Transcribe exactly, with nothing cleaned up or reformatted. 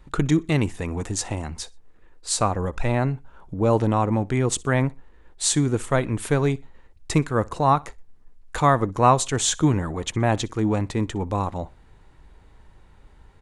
could do anything with his hands. Solder a pan, weld an automobile spring, soothe a frightened filly, tinker a clock, carve a Gloucester schooner which magically went into a bottle.